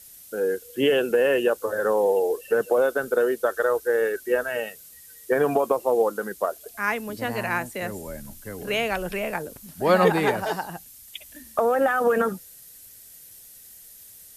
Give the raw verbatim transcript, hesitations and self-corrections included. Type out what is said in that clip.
eh, fiel de ella, pero después de esta entrevista creo que tiene, tiene un voto a favor de mi parte. Ay, muchas gracias. Qué bueno, qué bueno. Riégalo, riégalo. Buenos días. Hola, buenos